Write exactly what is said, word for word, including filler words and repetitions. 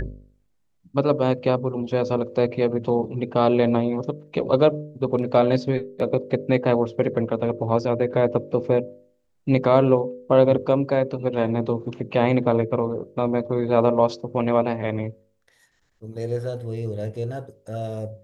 मतलब मैं क्या बोलूँ, मुझे ऐसा लगता है कि अभी तो निकाल लेना ही, मतलब कि अगर देखो निकालने से भी अगर कितने का है वो उस पर डिपेंड करता है। अगर बहुत ज़्यादा का है तब तो फिर निकाल लो, पर अगर कम का है तो फिर रहने दो, क्योंकि क्या ही निकाले करोगे, उतना में कोई ज़्यादा लॉस तो होने वाला है नहीं। तो मेरे साथ वही हो रहा है कि ना